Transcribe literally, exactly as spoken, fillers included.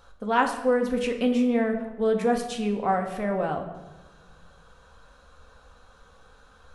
The last words which your engineer will address to you are farewell.